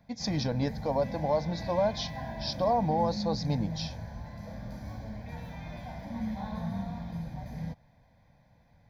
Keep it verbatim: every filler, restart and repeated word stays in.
Nic hižo nětko wo tym rozmyslować, što móhło so změnić.